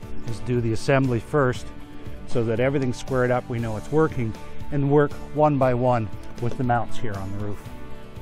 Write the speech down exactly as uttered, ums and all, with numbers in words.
is do the assembly first so that everything's squared up, we know it's working, and work one by one with the mounts here on the roof.